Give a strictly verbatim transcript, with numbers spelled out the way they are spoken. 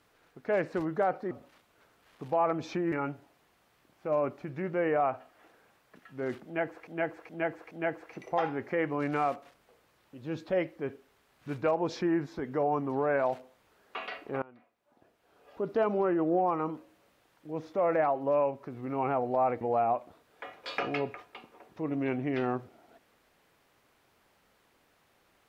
Okay, so we've got the, the bottom sheet on. So to do the uh, the next next next next part of the cabling up, you just take the the double sheaves that go on the rail and put them where you want them. We'll start out low because we don't have a lot to go out. And we'll put them in here.